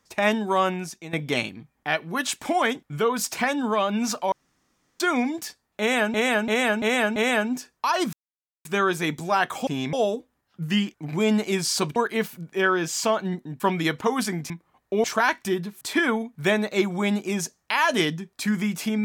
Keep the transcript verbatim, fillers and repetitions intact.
ten runs in a game. At which point, those ten runs are assumed, and, and, and, and, and, either there is a black hole, the win is sub, or if there is something from the opposing team or subtracted to, then a win is added to the team